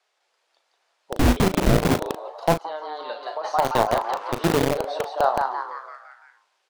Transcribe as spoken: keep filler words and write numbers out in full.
trente et un mille trois cent quarante Villemont-sur-Tarn